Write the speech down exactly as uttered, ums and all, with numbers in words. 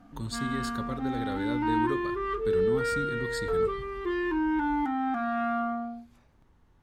Consigue escapar de la gravedad de Europa, pero no así el oxígeno.